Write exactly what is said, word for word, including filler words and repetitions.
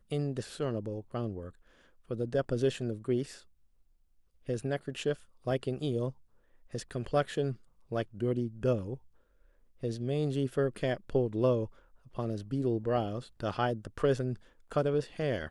indiscernible groundwork for the deposition of grease, his neckerchief like an eel, his complexion like dirty dough, his mangy fur cap pulled low upon his beetle brows to hide the prison cut of his hair,